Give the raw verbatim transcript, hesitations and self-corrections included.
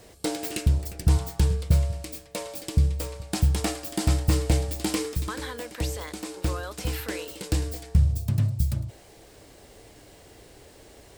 royalty free.